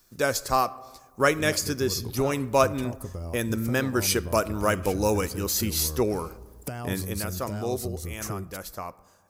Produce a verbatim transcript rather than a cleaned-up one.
desktop. Right next to this join button and the membership button right below it, you'll see store. And, and that's on mobile and on desktop.